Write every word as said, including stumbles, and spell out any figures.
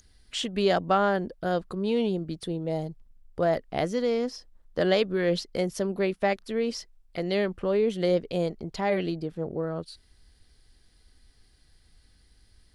should be a bond of communion between men. But as it is, the laborers in some great factories and their employers live in entirely different worlds.